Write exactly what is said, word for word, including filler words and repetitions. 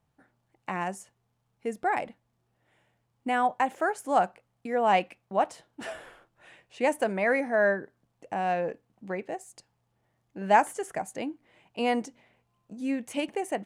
as his bride. Now, at first look, you're like, what? She has to marry her uh, rapist? That's disgusting. And you take this at